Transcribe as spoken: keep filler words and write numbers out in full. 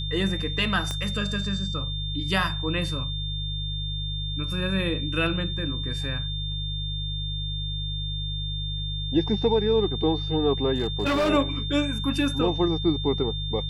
Ellos de que temas, esto, esto, esto, esto, y ya, con eso. Nosotros ya de realmente lo que sea. Y es que está variado lo que podemos hacer en Outlier. Hermano, escucha esto. No fuerzas tú por el tema, va.